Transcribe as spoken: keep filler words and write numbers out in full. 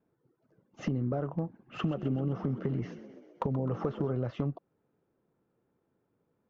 Sin embargo, su matrimonio fue infeliz, como lo fue su relación con